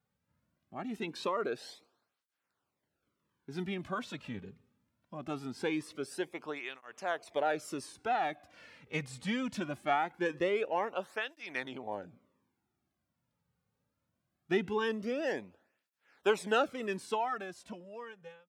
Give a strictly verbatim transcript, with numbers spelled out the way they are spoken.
Why do you think Sardis isn't being persecuted? Well, it doesn't say specifically in our text, but I suspect it's due to the fact that they aren't offending anyone. They blend in. There's nothing in Sardis to warn them